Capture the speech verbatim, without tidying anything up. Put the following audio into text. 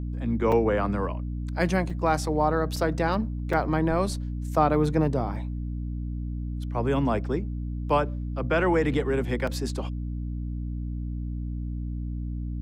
and go away on their own. I drank a glass of water upside down, got in my nose, thought I was gonna die. It's probably unlikely, but a better way to get rid of hiccups is to